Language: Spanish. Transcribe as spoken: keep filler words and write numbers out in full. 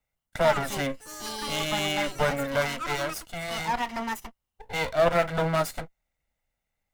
Claro, sí. Y bueno, la idea es que ahorrar lo más que eh, ahorrar lo más que